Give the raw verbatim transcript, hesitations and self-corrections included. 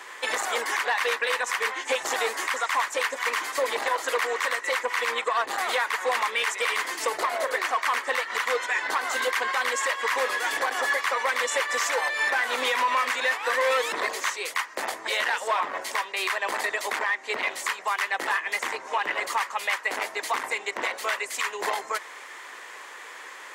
Skin, like Beyblade I spin, hatred in, cause I can't take a thing. Throw your girl to the wall till I take a fling. You gotta be out before my mates get in. So come correct, I'll come collect the goods. Punch your lip and done your set for good. One for quick, I'll run your set to shit. Finally me and my mum, she left the hood. Little shit, yeah that one. Someday when I was a little grime kid, M C running about and a sick one, and they can't come at the head, they bust in your dead bird, they seen all over.